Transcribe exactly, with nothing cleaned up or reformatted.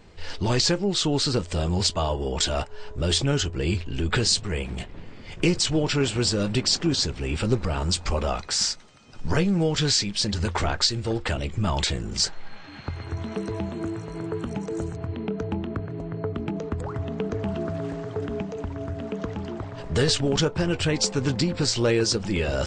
lie several sources of thermal spa water, most notably Lucas Spring. Its water is reserved exclusively for the brand's products. Rainwater seeps into the cracks in volcanic mountains. This water penetrates to the deepest layers of the earth